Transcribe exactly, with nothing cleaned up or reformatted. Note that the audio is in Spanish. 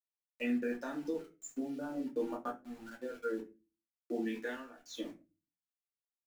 Entre tanto, fundan en Tomar un área republicana la Acción.